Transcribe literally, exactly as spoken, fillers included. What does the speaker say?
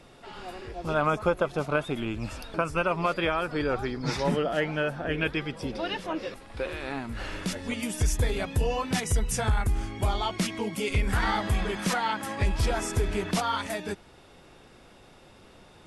Und einmal kurz auf der Fresse liegen. Kannst nicht auf Materialfehler schieben, das war wohl eigener, eigener Defizit. Bam. We used to stay up all night sometime while our people getting high, we would cry and just to get by had to